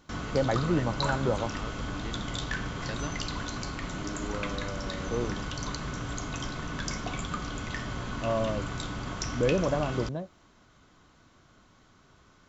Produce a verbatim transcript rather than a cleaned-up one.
Cái bánh gì mà không ăn được không? Ừ. Ờ, đấy là một đáp án đúng đấy.